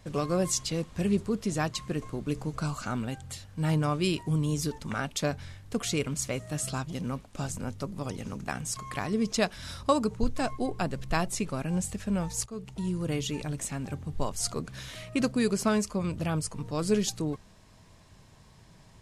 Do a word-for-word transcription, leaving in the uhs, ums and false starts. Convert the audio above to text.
Glogovac će prvi put izaći pred publiku kao Hamlet, najnoviji u nizu tumača tog širom sveta slavljenog, poznatog, voljenog Danskog Kraljevića, ovoga puta u adaptaciji Gorana Stefanovskog i u režiji Aleksandra Popovskog. I dok u Jugoslovenskom dramskom pozorištu